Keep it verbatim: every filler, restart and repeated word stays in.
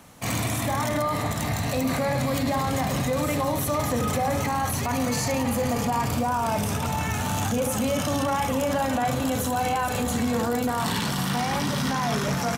Started off incredibly young, building all sorts of go-karts, funny machines in the backyard. This vehicle right here though making its way out into the arena, handmade from